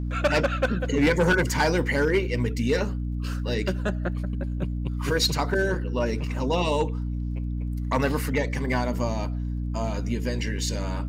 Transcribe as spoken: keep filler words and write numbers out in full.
have, have you ever heard of Tyler Perry and Medea? Like Chris Tucker? Like, hello. I'll never forget coming out of uh, uh, the Avengers uh,